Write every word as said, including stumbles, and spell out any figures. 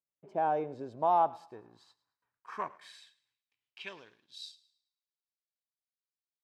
Italians as mobsters, crooks, killers.